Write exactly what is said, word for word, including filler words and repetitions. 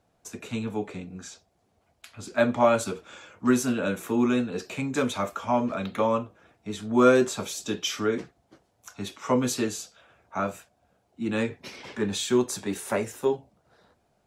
the King of all kings. As empires have risen and fallen, as kingdoms have come and gone, his words have stood true. His promises have, you know, been assured to be faithful.